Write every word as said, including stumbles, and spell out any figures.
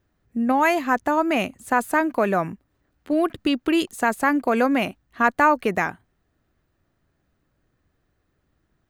ᱱᱚᱭ ᱦᱟᱛᱟᱣ ᱢᱮ ᱥᱟᱥᱟᱝ ᱠᱚᱞᱚᱢ, ᱯᱩᱸᱰ ᱯᱤᱯᱬᱤᱡ ᱥᱟᱥᱟᱝ ᱠᱚᱞᱚᱢᱮ ᱦᱟᱛᱟᱣ ᱠᱮᱫᱟ ᱾